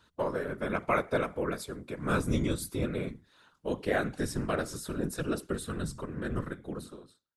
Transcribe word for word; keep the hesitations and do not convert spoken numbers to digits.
o de, de la parte de la población que más niños tiene o que antes embaraza suelen ser las personas con menos recursos.